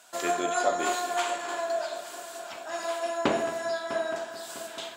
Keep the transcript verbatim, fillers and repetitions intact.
ter dor de cabeça.